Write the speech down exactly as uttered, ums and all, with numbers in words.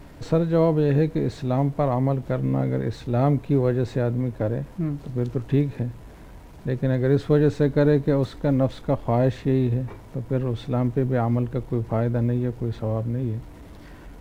Sir जवाब यह है कि इस्लाम पर अमल करना अगर इस्लाम की वजह से आदमी करे तो फिर तो ठीक है, लेकिन अगर इस वजह से करे कि उसका नफ्स का ख्वाहिश यही है तो फिर इस्लाम पे भी अमल का कोई फ़ायदा नहीं है, कोई सवाब नहीं है।